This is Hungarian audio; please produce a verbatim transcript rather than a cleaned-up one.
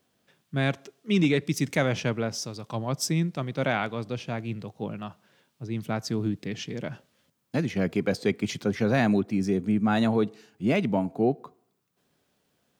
Mert mindig egy picit kevesebb lesz az a kamatszint, amit a reálgazdaság indokolna az infláció hűtésére. Ez is elképesztő egy kicsit, az elmúlt tíz év vívmánya, hogy jegybankok